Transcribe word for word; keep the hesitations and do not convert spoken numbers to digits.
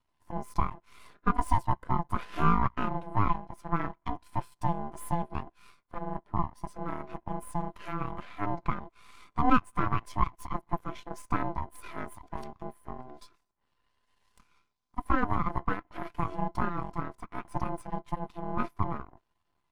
from Stowe. Officers were pulled to Howe End Road at around eight fifteen this evening when reports that a man had been seen carrying a handgun. The Met's Directorate of Professional Standards has been informed. The father of a backpacker who died after accidentally drinking methanol